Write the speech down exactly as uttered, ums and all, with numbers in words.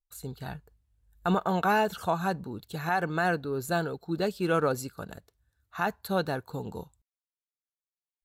تقسیم کرد، اما آنقدر خواهد بود که هر مرد و زن و کودکی را راضی کند، حتی در کنگو.